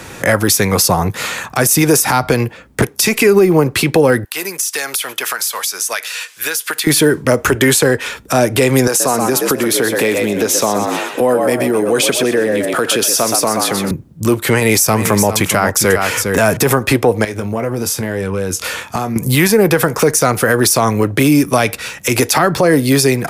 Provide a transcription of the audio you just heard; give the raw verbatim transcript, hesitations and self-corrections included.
every single song. I see this happen particularly when people are getting stems from different sources. Like this producer uh, producer uh, gave me this, this song, song, this, this producer, producer gave, gave me this song, song. Or, or maybe you're a worship, worship leader and you've purchased some songs from, from Loop Community, some from Multitracks, or, or uh, different people have made them, whatever the scenario is. Um, using a different click sound for every song would be like a guitar player using